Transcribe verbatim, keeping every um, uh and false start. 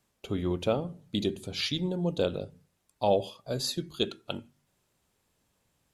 Toyota bietet verschiedene Modelle auch als Hybrid an.